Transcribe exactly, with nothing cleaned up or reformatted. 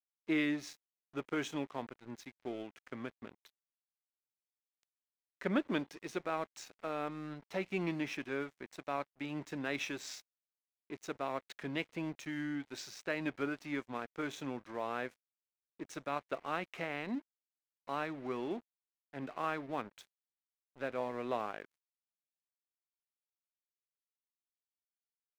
is the personal competency called commitment. Commitment is about um, taking initiative. It's about being tenacious. It's about connecting to the sustainability of my personal drive. It's about the I can, I will, and I want that are alive.